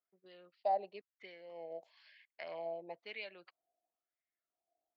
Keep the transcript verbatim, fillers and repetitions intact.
وبالفعل جِبت آآ material وك